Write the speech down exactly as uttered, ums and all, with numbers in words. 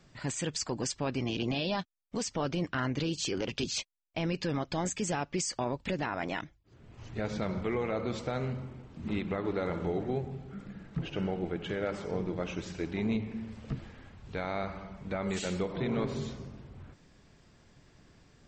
srpsko gospodine Irineja, gospodin Andrej Ćilerčić. Emitujemo tonski zapis ovog predavanja. Ja sam vrlo radostan i blagodaran Bogu što mogu večeras ovdje u vašoj sredini da dam jedan doprinos